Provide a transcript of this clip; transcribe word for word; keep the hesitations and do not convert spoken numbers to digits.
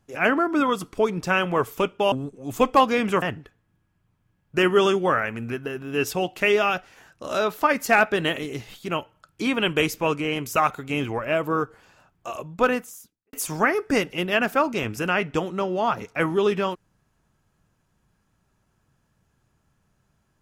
I remember there was a point in time where football football games are end. They really were. I mean, the, the, this whole chaos, uh, fights happen, you know, even in baseball games, soccer games, wherever. Uh, but it's it's rampant in N F L games, and I don't know why. I really don't.